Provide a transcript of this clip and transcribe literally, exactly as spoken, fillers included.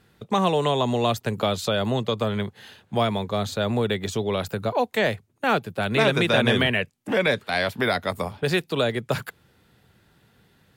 Mä haluan olla mun lasten kanssa ja mun tota, niin, vaimon kanssa ja muidenkin sukulaisten kanssa. Okei, näytetään niille, näytetään mitä niille. Ne menettää. Menettää, jos minä katson. Ja sit tuleekin takaa.